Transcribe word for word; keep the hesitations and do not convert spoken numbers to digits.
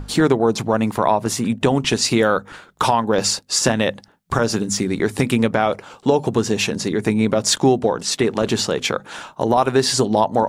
hear the words running for office, that you don't just hear Congress, Senate, presidency, that you're thinking about local positions, that you're thinking about school board, state legislature. A lot of this is a lot more